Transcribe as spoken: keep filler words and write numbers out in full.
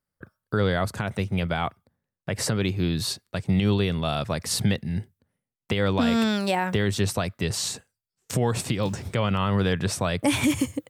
earlier, I was kind of thinking about like somebody who's like newly in love, like smitten. They're like, mm, yeah. there's just like this force field going on where they're just like,